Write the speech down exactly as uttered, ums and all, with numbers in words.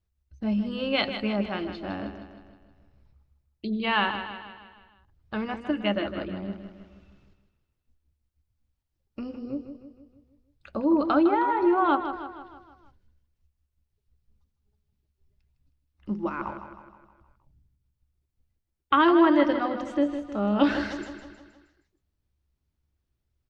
So he gets the attention. Yeah. I mean, I still get it, but you know. hmm Oh, oh yeah, you are. Wow. I wanted an older sister.